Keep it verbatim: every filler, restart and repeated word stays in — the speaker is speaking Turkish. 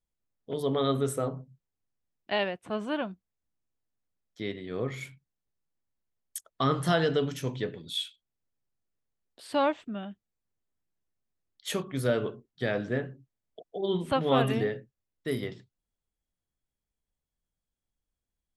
O zaman hazırsan Evet, hazırım. geliyor. Antalya'da bu çok yapılır. Sörf mü? Çok güzel bu- geldi. Onun Safari. muadili değil.